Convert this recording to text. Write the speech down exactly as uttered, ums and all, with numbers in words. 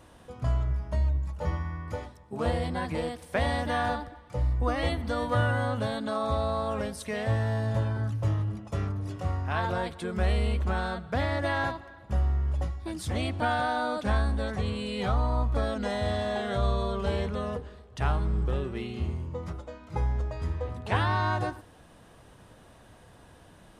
When I get fed up with the world and all its care, I like to make my bed up and sleep out under the open air. Oh, little tumbleweed, got a